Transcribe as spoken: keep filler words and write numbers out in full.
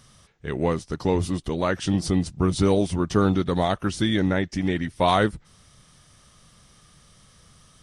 It was the closest election since Brazil's return to democracy in nineteen eighty-five.